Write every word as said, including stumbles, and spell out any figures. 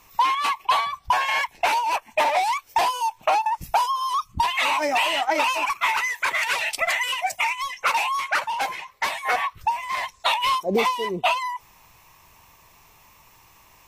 Habis sini.